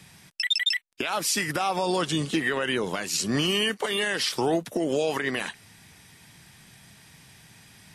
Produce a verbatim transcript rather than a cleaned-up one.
Я всегда Володеньке говорил, возьми, понимаешь, рубку вовремя.